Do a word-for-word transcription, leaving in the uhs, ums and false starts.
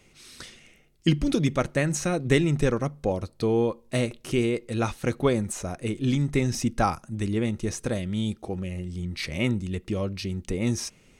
Il punto di partenza dell'intero rapporto è che la frequenza e l'intensità degli eventi estremi, come gli incendi, le piogge intense,